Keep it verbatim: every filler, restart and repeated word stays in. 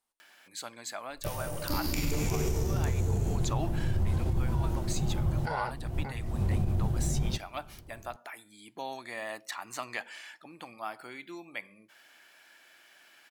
信嘅時候咧，就係好坦然嘅話，如果係過早嚟到去開放市場嘅話咧，就必定會令到個市場咧引發第二波嘅產生嘅。咁同埋佢都明。